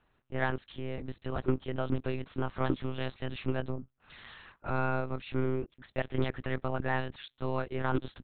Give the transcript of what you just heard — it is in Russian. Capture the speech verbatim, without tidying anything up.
Иранские беспилотники должны появиться на фронте уже в следующем году. В общем, эксперты некоторые полагают, что Иран